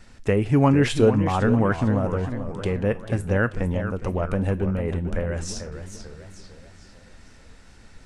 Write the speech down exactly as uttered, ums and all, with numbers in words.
They who understood modern working leather gave it as their opinion that the weapon had been made in Paris.